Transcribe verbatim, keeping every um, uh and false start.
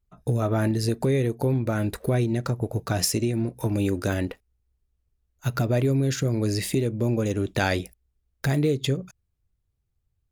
owabandize kworeka omu bantu ku aine akakooko ka siriimu omu Uganda. Akaba ari omweshongozi Philip Bongole Lutaya. Kandi ekyo